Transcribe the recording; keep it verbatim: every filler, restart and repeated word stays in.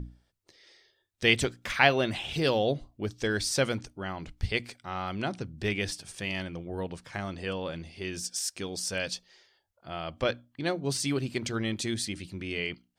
They took Kylan Hill with their seventh round pick. I'm not the biggest fan in the world of Kylan Hill and his skill set, uh, but you know we'll see what he can turn into. See if he can be a